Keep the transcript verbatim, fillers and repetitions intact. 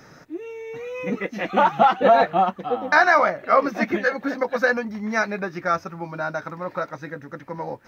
Anyway, I was thinking that because my cousin and Yin and the Jicasa to woman and I can work like a second to come over.